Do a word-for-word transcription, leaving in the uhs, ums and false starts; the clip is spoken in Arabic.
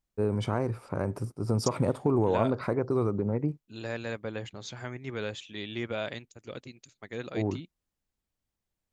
مش عارف انت تنصحني ادخل، ولو لا عندك حاجه تقدر تقدمها لي. لا لا بلاش نصيحة مني، بلاش. ليه, ليه بقى؟ انت دلوقتي انت في مجال الاي قول. تي.